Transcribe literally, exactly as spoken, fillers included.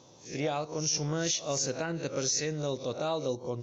real consumeix el setanta per cent del total del,